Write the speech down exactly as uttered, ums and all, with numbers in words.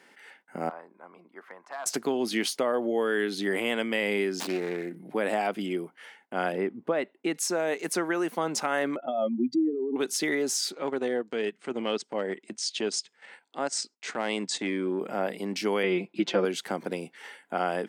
Uh, I mean, your Fantasticals, your Star Wars, your animes, your what have you. Uh, but it's uh, it's a really fun time. Um, we do get a little bit serious over there, but for the most part, it's just us trying to uh, enjoy each other's company. Uh,